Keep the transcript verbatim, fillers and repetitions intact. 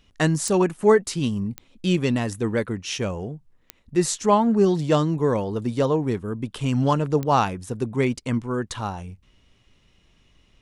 And so at fourteen, even as the records show, this strong-willed young girl of the Yellow River became one of the wives of the great Emperor Tai.